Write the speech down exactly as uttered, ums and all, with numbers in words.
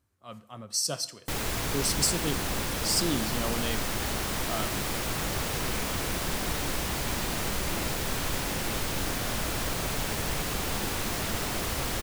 I'm obsessed with. There's specific scenes, you know, when they um,